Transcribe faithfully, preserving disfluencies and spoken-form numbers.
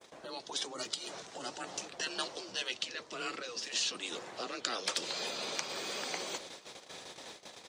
Hemos puesto por aquí una parte interna, un D B killer para reducir sonido. Arranca la moto.